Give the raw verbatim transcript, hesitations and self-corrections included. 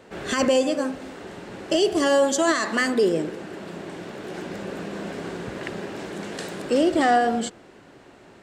hai B chứ con. Ít hơn số hạt mang điện. Ít hơn